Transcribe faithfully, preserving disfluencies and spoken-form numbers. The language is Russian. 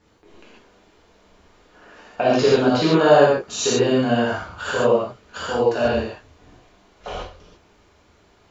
Альтернативная вселенная Хелла, Хелтали.